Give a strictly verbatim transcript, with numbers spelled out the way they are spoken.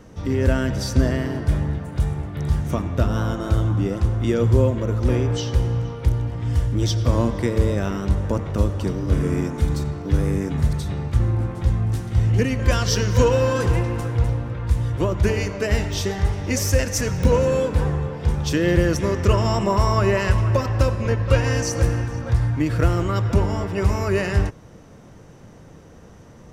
І радісне фонтаном б'є, його мир глибш, ніж океан, потоки линуть, линуть. Ріка живої води тече, і серце Бога через нутро моє, потоп небесний мій храм наповнює.